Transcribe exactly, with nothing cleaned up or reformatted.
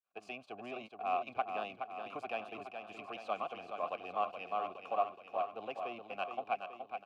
that seems to really uh, impact the game because the game speed has just increased so much. I mean, guys like Liam Murray with the Cotter, like the leg speed and that compact, compact